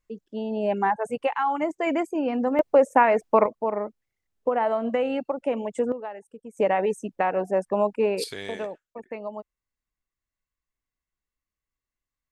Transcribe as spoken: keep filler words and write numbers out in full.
bikini y demás. Así que aún estoy decidiéndome, pues, sabes, por, por, por a dónde ir, porque hay muchos lugares que quisiera visitar. O sea, es como que, Sí. pero pues tengo